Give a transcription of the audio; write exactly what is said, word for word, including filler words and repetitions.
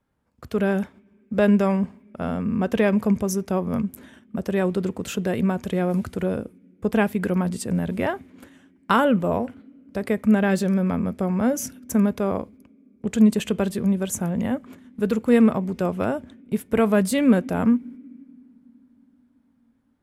które będą materiałem kompozytowym, materiału do druku trzy D i materiałem, który potrafi gromadzić energię, albo, tak jak na razie my mamy pomysł, chcemy to uczynić jeszcze bardziej uniwersalnie, wydrukujemy obudowę i wprowadzimy tam